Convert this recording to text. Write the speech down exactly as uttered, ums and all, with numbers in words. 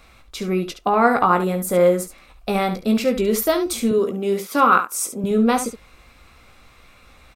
to reach our audiences and introduce them to new thoughts, new messages.